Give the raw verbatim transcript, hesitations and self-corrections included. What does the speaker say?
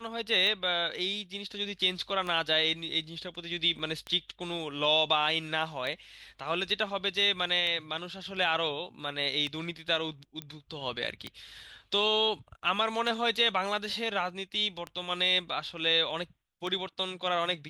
মনে হয় যে বা, এই জিনিসটা যদি চেঞ্জ করা না যায়, এই এই জিনিসটার প্রতি যদি মানে স্ট্রিক্ট কোনো ল বা আইন না হয়, তাহলে যেটা হবে যে মানে মানুষ আসলে আরো মানে এই দুর্নীতিতে আরো উদ- উদ্বুদ্ধ হবে আর কি। তো আমার মনে হয় যে বাংলাদেশের রাজনীতি বর্তমানে আসলে অনেক পরিবর্তন করার অনেক